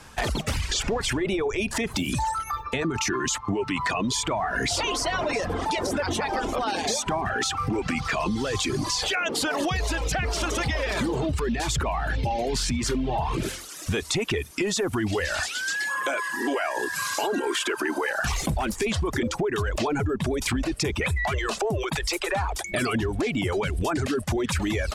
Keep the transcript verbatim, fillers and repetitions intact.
Sports Radio eight fifty. Amateurs will become stars. Chase Elliott gets the checkered flag. Stars will become legends. Johnson wins in Texas again. Your home for NASCAR all season long. The Ticket is everywhere. Uh, well, almost everywhere. On Facebook and Twitter at one hundred point three The Ticket. On your phone with the Ticket app. And on your radio at one hundred point three F